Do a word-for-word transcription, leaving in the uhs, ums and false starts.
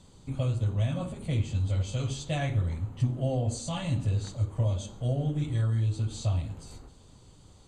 because the ramifications are so staggering to all scientists across all the areas of science.